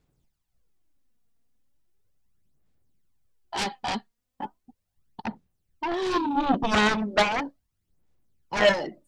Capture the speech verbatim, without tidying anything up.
Yani ben evet.